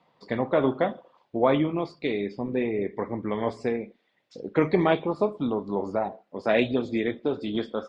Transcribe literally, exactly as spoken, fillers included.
que no caducan, o hay unos que son de, por ejemplo, no sé, creo que Microsoft los, los da, o sea, ellos directos y ellos estás